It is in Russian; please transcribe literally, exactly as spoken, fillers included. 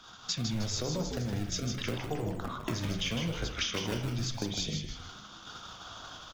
Не особо остановиться на трех уроках, извлеченных из прошедших дискуссий.